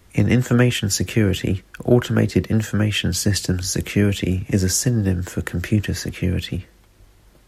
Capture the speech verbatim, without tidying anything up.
In information security, automated information systems security is a synonym for computer security.